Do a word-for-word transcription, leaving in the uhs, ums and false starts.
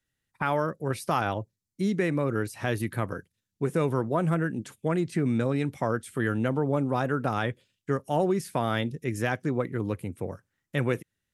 power, or style, eBay Motors has you covered. With over one hundred twenty-two million parts for your number one ride or die, you'll always find exactly what you're looking for. And with